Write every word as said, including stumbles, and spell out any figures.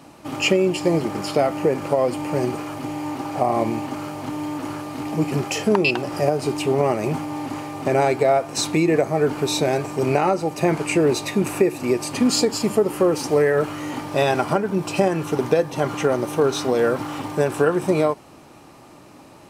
change things. We can stop print, pause print. Um, we can tune as it's running. And I got the speed at one hundred percent. The nozzle temperature is two fifty. It's two sixty for the first layer and one hundred ten for the bed temperature on the first layer. And then for everything else,